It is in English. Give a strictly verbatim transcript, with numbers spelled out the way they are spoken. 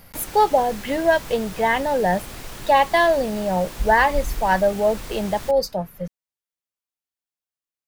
Escobar grew up in Granollers, Catalonia, where his father worked in the post office.